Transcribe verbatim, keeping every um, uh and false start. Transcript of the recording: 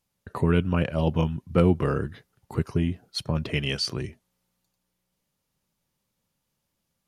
Recorded my album Boberg quickly, spontaneously.